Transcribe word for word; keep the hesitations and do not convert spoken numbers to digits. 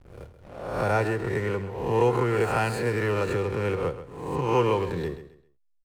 രാജ്യത്തെങ്കിലും റോബറിയുടെ ഫാൻസിനെതിരെയുള്ള ചെറുത്തുനിൽപ്പ് football ലോകത്തിൻ്റെ